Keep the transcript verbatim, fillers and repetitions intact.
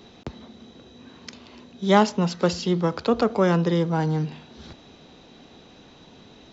ясно спасибо кто такой андрей ванин